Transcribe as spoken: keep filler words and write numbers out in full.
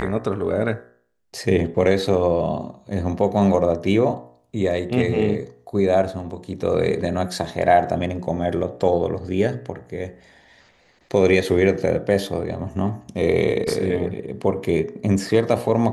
que en otros lugares. Sí, por eso es un poco engordativo y hay Ujú. que cuidarse un poquito de, de no exagerar también en comerlo todos los días porque podría subirte de peso, digamos, ¿no? Sí. Eh, porque en cierta forma